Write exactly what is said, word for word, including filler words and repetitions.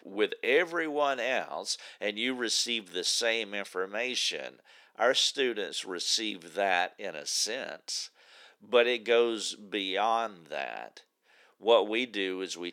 with everyone else and you receive the same information. Our students receive that in a sense, but it goes beyond that. What we do is we